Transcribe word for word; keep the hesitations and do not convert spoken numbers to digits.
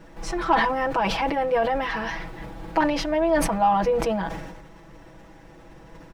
ฉันขอทำงานต่อแค่เดือนเดียวได้ไหมคะตอนนี้ฉันไม่มีเงินสำรองแล้วจริงๆอะ